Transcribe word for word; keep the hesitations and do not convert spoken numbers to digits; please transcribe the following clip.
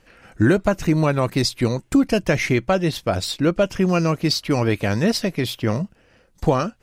Le patrimoine en question, tout attaché, pas d'espace, le patrimoine en question avec un S à question, point,